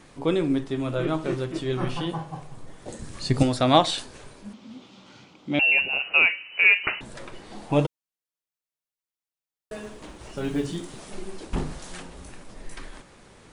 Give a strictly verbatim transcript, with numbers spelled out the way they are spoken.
Vous connaissez, vous mettez mode avion, après vous activez le wifi. C'est comment ça marche. Mode... Salut Betty.